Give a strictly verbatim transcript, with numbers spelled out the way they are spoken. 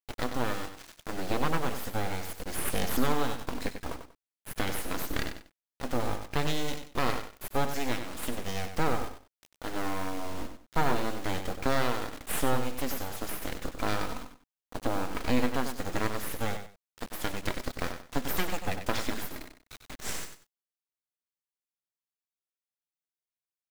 あとはあの山登りすごい大好きですし、スノーボードとかも結構したりしますね。あと他に、まあ、スポーツ以外の趣味で言うと、あのー、本を読んだりとか、将棋テストを指したりとか、あとは映画通してドラマすごいたくさん見たりとか、たくさん結構いっぱいありますね。